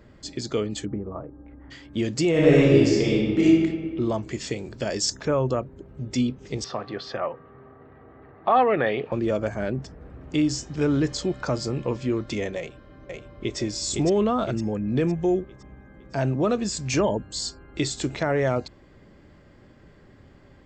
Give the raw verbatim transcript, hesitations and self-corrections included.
is going to be like. Your D N A is a big lumpy thing that is curled up deep inside your cell. R N A, on the other hand, is the little cousin of your D N A. It is smaller and more nimble, and one of its jobs is to carry out